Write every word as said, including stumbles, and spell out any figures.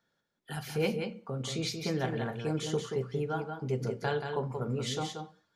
La fe consiste en la relación subjetiva de total compromiso